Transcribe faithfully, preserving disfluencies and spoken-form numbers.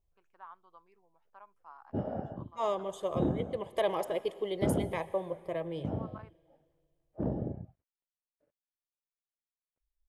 راجل كده عنده ضمير ومحترم، فاكيد ما شاء الله اه ما هيظبط شاء الله، الدنيا. انت محترمة اصلا، اكيد كل الناس اللي انت عارفاهم اه محترمين. والله.